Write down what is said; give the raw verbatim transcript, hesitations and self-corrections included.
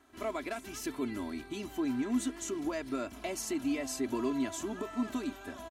Prova gratis con noi. Info e news sul web s d s bologna sub punto it.